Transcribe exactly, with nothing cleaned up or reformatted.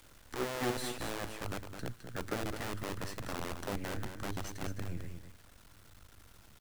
Pollution naturelle. Le pollen est remplacé par un polluant polyesters dérivé.